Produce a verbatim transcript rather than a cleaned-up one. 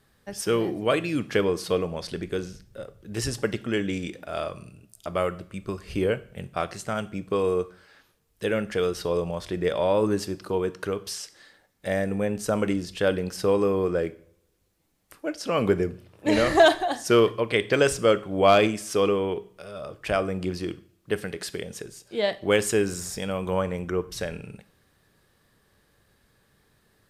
That's So, amazing. why do you travel solo mostly? Because uh, this is particularly um, about the people here in Pakistan. People, they don't travel solo mostly. They always with go with groups. And when somebody is traveling solo, like, what's wrong with him? You know? So, okay, tell us about why solo uh, traveling gives you different experiences Yeah. versus, you know, going in groups and